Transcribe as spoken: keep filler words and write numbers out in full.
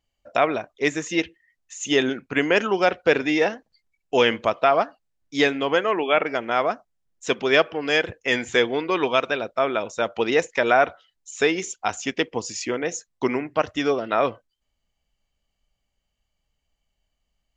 tabla. Es decir, si el primer lugar perdía o empataba y el noveno lugar ganaba, se podía poner en segundo lugar de la tabla. O sea, podía escalar seis a siete posiciones con un partido ganado.